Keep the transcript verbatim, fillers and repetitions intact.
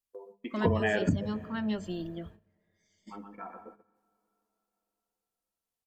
Come piccolo mio figlio, sei nerd mio- come mio figlio. mancato.